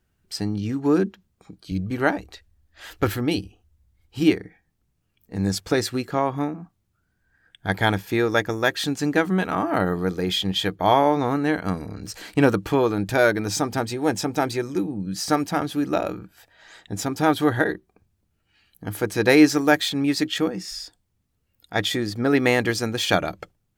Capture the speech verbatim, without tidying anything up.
And you would, you'd be right. But for me, here, in this place we call home, I kind of feel like elections and government are a relationship all on their own. You know, the pull and tug and the sometimes you win, sometimes you lose, sometimes we love, and sometimes we're hurt. And for today's election music choice, I choose Millie Manders and the Shut Up